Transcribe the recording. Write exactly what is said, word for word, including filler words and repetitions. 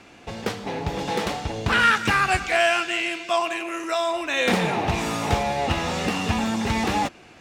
I got a girl named Bonnie Maroney.